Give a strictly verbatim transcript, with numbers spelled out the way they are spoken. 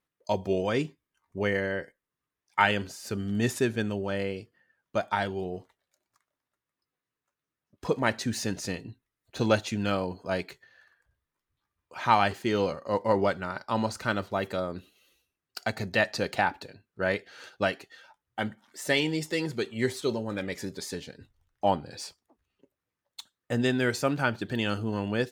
a boy where I am submissive in the way, but I will put my two cents in to let you know, like, how I feel or, or, or whatnot. Almost kind of like um, a cadet to a captain, right? Like, I'm saying these things, but you're still the one that makes a decision on this. And then there are sometimes, depending on who I'm with,